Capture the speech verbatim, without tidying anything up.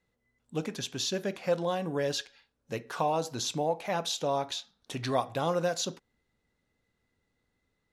Look at the specific headline risk that caused the small cap stocks to drop down to that support.